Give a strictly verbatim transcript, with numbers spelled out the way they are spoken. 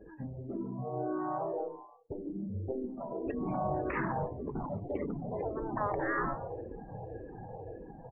Sementara